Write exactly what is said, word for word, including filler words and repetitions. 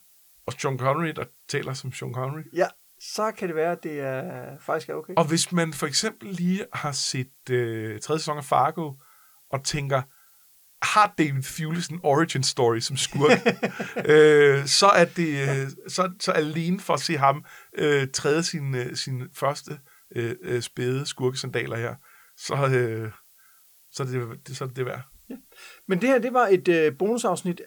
og Sean Connery, der taler som Sean Connery. Ja, så kan det være, at det er faktisk er okay. Og hvis man for eksempel lige har set øh, tredje sæson af Fargo, og tænker, har David Thewlis en origin story som skurk, øh, så er det øh, så, så alene for at se ham øh, træde sin, øh, sin første øh, spæde skurkesandaler her, så, øh, så, er det, det, så er det det værd. Ja. Men det her, det var et øh, bonusafsnit